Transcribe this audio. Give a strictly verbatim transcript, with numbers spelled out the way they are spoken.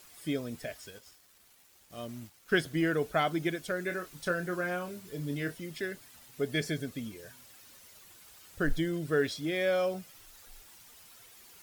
feeling Texas. Um, Chris Beard will probably get it turned turned around in the near future, but this isn't the year. Purdue versus Yale.